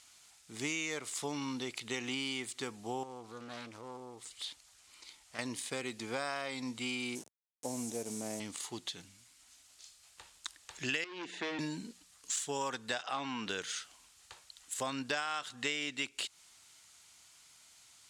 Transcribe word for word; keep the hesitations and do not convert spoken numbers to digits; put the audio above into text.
Weer vond ik de liefde boven mijn hoofd en verdwijn die onder mijn voeten. Leven voor de ander. Vandaag deed ik